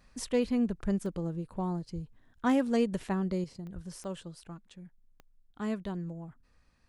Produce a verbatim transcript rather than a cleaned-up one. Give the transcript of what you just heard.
Illustrating the principle of equality, I have laid the foundation of the social structure. I have done more.